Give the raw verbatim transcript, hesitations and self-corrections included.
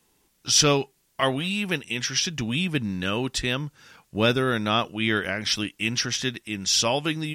So are we even interested? Do we even know, Tim, whether or not we are actually interested in solving the